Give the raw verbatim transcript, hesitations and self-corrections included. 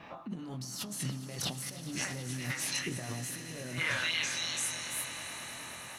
Mon ambition, c'est de mettre en scène une planète et d'avancer. Euh...